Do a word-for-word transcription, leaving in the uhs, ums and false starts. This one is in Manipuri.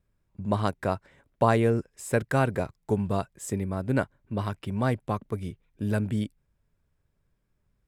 ꯃꯍꯥꯛꯀ ꯄꯥꯌꯜ ꯁꯔꯀꯥꯔꯒ ꯀꯨꯝꯕ ꯁꯤꯅꯦꯃꯥꯗꯨꯅ ꯃꯍꯥꯛꯀꯤ ꯃꯥꯏꯄꯥꯛꯄꯒꯤ ꯂꯝꯕꯤ